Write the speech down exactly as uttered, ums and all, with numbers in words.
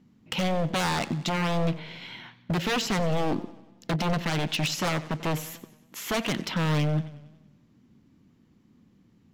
came back during the first time you identified it yourself, but this second time